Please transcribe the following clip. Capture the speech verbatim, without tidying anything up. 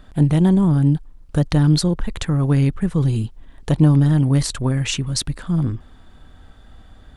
and then anon that damsel picked her away privily, that no man wist where she was become.